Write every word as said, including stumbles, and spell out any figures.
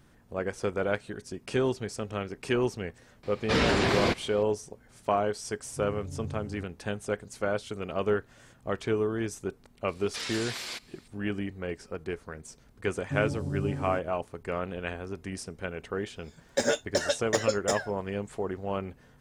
Like I said, that accuracy kills me sometimes. It kills me. But at the end, I drop shells like five, six, seven, sometimes even ten seconds faster than other artilleries that of this tier. It really makes a difference because it has a really high alpha gun and it has a decent penetration. Because the seven hundred alpha on the M forty-one